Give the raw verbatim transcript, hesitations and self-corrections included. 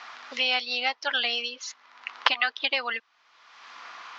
de Alligator Ladies, que no quiere volver.